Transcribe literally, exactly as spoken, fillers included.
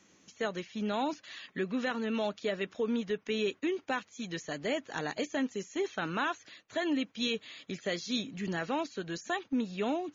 ministère des Finances, le gouvernement qui avait promis de payer une partie de sa dette à la S N C C fin mars traîne les pieds. Il s'agit d'une avance de cinq millions